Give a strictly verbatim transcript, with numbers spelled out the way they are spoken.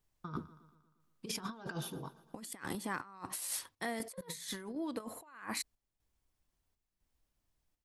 嗯，你想好了告诉我。我想一下啊，呃，这个食物的话是。